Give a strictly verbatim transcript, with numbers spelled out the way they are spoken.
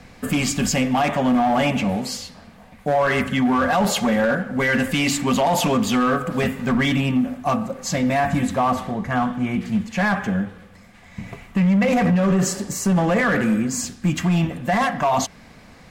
Feast of Saint Michael and All Angels, or if you were elsewhere where the feast was also observed with the reading of Saint Matthew's Gospel account in the eighteenth chapter, then you may have noticed similarities between that Gospel